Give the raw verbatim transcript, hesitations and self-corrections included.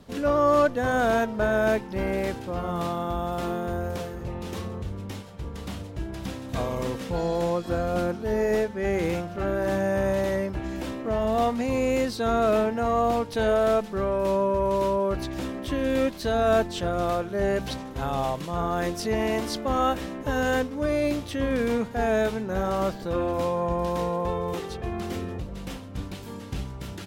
Lord, and magnify. Oh, for the living flame from his own altar brought, to touch our lips, our minds inspire, and wing to heaven our thoughts.